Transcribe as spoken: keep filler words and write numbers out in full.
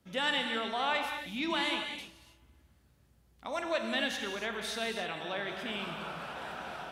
done in your life, you ain't. I wonder what minister would ever say that on the Larry King